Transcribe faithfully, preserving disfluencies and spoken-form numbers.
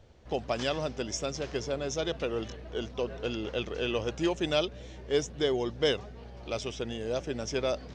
Acompañarlos ante la instancia que sea necesaria, pero el, el, el, el, el objetivo final es devolver la sostenibilidad financiera